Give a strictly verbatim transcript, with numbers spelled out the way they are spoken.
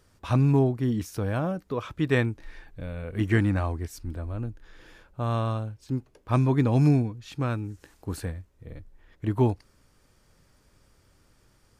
반목이 있어야 또 합의된 어, 의견이 나오겠습니다만은 아, 지금 반목이 너무 심한 곳에 예. 그리고